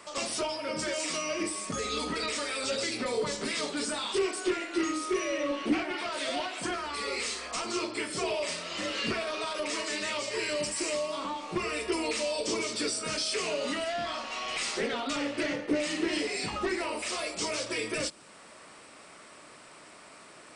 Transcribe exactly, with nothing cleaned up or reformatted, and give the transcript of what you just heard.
I'm starting to feel nice. They looping around, let me go and peel, cause I just can't keep still. Everybody, one time, I'm looking for. Met a lot of women out there on tour. Running through them all, but I'm just not sure. Yeah, and I like that, baby. We gon' fight, but I think that's